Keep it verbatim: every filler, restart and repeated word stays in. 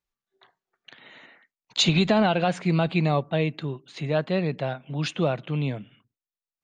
Txikitan argazki makina oparitu zidaten eta gustua hartu nion.